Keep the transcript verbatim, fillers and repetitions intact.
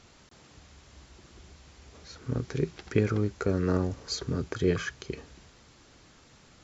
смотреть первый канал смотрешки